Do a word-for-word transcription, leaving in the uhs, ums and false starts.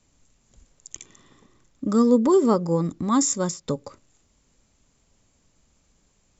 голубой вагон масс восток